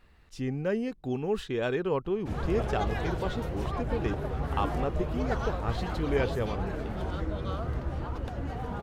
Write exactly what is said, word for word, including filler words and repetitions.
চেন্নাইয়ে কোনও শেয়ারের অটোয় উঠে চালকের পাশে বসতে পেলে আপনা থেকেই একটা হাসি চলে আসে আমার মুখে।